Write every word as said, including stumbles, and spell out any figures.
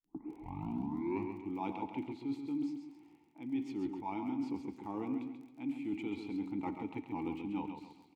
Light optical systems and meets the requirements of the current and future semiconductor technology nodes.